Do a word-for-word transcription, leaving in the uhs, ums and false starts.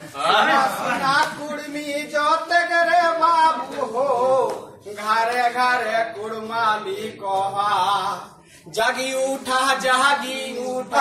कुड़मी जोत करे बाबू हो घरे घरे कुड़माली कहा जगी उठा जहागी उठा